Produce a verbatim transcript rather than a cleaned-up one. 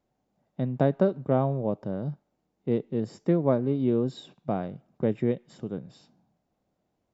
entitled Groundwater it is still widely used by graduate students